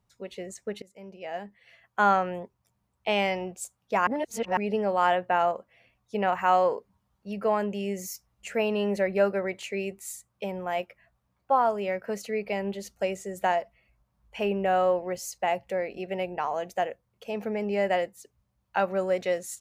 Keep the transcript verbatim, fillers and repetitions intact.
which is which is India. Um, and yeah, I'm just reading a lot about, you know, how you go on these trainings or yoga retreats in like Bali or Costa Rica and just places that pay no respect or even acknowledge that it came from India, that it's a religious